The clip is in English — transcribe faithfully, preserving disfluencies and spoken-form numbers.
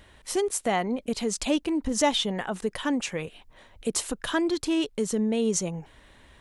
Since then, it has taken possession of the country. Its fecundity is amazing.